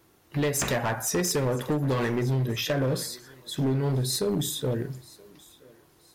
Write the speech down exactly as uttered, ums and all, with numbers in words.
L'Escarratsé se retrouve dans les maisons de Chalosse sous le nom de Sousol.